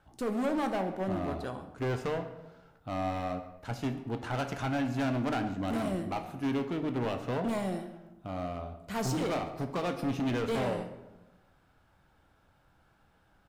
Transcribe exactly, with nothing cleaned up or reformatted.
좀 위험하다고 보는 아, 거죠. 그래서 아, 다시 뭐 다 같이 가난해지하는 건 아니지만 네. 막수주의를 끌고 들어와서 네. 아, 다시 국가, 국가가 중심이 돼서 네.